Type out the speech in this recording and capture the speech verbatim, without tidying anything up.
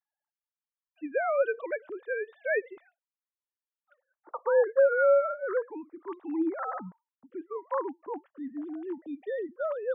quiser, olha como é que funciona esse site. Rapaz, é como se fosse um I A. O pessoal fala um pouco, vocês dizem o que é e tal, e